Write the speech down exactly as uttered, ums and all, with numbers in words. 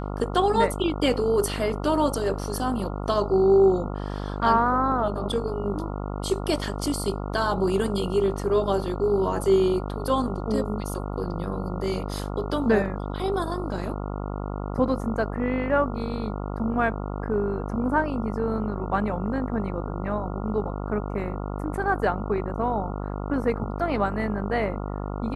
그 네. 떨어질 때도 잘 떨어져야 부상이 없다고, 아, 아니면 조금 쉽게 다칠 수 있다, 뭐 이런 얘기를 들어가지고 아직 도전은 못 해보고 오, 있었거든요. 근데 어떤가요? 네. 할 만한가요? 저도 진짜 근력이 정말 그 정상인 기준으로 많이 없는 편이거든요. 몸도 막 그렇게 튼튼하지 않고 이래서. 그래서 되게 걱정이 많이 했는데,